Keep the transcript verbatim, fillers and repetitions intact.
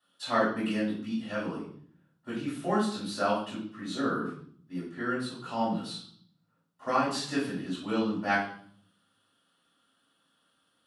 His heart began to beat heavily, but he forced himself to preserve the appearance of calmness. Pride stiffened his will and back